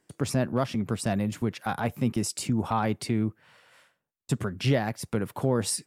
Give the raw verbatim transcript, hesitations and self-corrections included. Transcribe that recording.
percent rushing percentage, which I think is too high to to project. But of course,